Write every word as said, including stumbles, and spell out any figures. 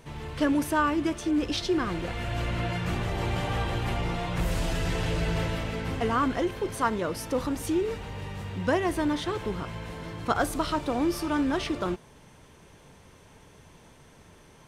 كمساعدة اجتماعية. العام ألف وتسعمائة وستة وخمسين برز نشاطها فأصبحت عنصراً نشطاً